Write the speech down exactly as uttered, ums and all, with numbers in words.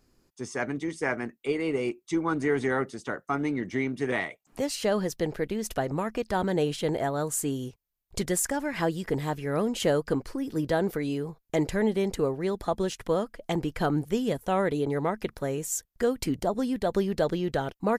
to seven two seven, eight eight eight, two one zero zero to start funding your dream today. This show has been produced by Market Domination, L L C. To discover how you can have your own show completely done for you and turn it into a real published book and become the authority in your marketplace, go to w w w dot market